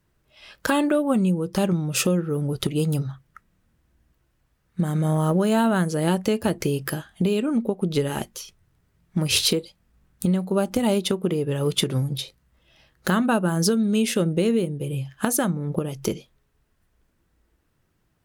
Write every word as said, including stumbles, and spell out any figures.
kandi obwo niwe otari mu mushororo ngu turye enyama. Maama waabwe yabanza yateekateeka reero nikwo kugira ati muhikire nyine kubateraho ekyokureeberaho kirungi gamba abanze omu maisho mbebembere haza munkuratire.